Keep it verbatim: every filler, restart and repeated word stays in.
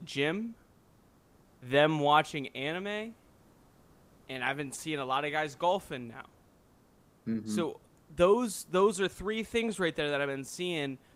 gym, them watching anime, and I've been seeing a lot of guys golfing now. Mm-hmm. So those those are three things right there that I've been seeing